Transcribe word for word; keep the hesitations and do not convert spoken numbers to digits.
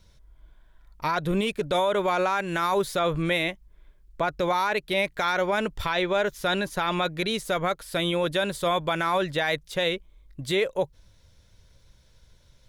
आधुनिक दौड़वला नाओसभमे, पतवारकेँ carbon fibre सन सामग्रीसभक संयोजनसँ बनाओल जायत छै जे ओकरा